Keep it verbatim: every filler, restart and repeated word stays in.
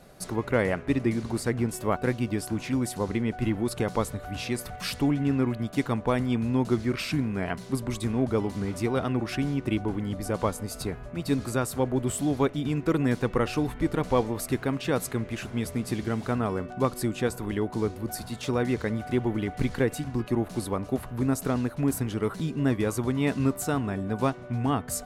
края. Передают госагентство. Трагедия случилась во время перевозки опасных веществ в штольне на руднике компании «Многовершинная». Возбуждено уголовное дело о нарушении требований безопасности. Митинг за свободу слова и интернета прошел в Петропавловске-Камчатском, пишут местные телеграм-каналы. В акции участвовали около двадцати человек. Они требовали прекратить блокировку звонков в иностранных мессенджерах и навязывание национального МАКС.